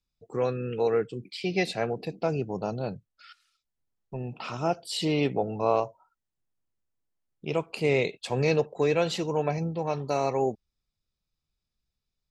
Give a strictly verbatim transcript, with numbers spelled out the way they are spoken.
그런 거를 좀 튀게 잘못했다기보다는 좀 다 같이 뭔가 이렇게 정해 놓고 이런 식으로만 행동한다로